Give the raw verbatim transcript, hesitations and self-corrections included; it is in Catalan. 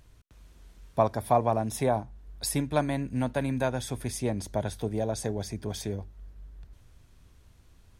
Pel que fa al valencià, simplement no tenim dades suficients per estudiar la seua situació.